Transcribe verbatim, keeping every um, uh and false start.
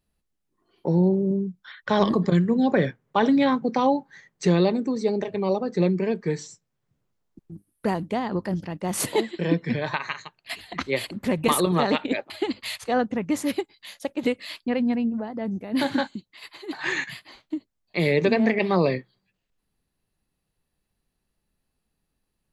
Oh, kalau ke Hmm? Bandung apa ya? Paling yang aku tahu jalan itu yang terkenal apa? Jalan Bragas. Braga, bukan Bragas. Oh, Braga. Ya, Greges maklum lah kali. Kak. Nggak tahu. Kalau greges sakit nyeri-nyeri badan kan. Eh, itu kan Iya. terkenal ya.